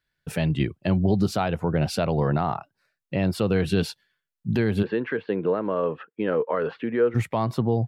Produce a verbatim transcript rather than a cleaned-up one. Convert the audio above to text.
defend you, and we'll decide if we're going to settle or not. And so there's this there's this interesting dilemma of, you know, are the studios responsible?